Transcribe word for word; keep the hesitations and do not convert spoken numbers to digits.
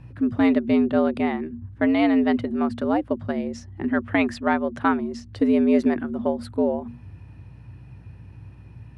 complained of being dull again, for Nan invented the most delightful plays, and her pranks rivaled Tommy's, to the amusement of the whole school.